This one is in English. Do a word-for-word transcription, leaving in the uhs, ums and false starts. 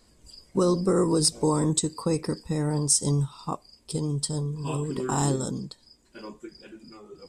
Wilbur was born to Quaker parents in Hopkinton, Rhode Island.